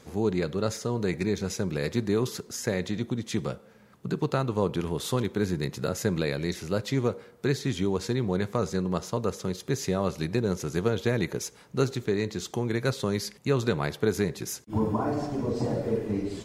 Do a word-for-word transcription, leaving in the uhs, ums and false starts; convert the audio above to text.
Louvor e Adoração da Igreja Assembleia de Deus, sede de Curitiba. O deputado Valdir Rossoni, presidente da Assembleia Legislativa, prestigiou a cerimônia fazendo uma saudação especial às lideranças evangélicas das diferentes congregações e aos demais presentes. Por mais que você aperfeiçoe